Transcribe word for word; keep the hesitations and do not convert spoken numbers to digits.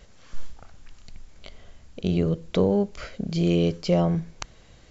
ютуб детям